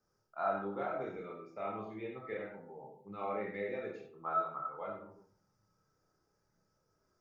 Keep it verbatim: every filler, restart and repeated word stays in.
al lugar desde donde estábamos viviendo, que era como una hora y media de Chetumal a Mahahual, ¿no?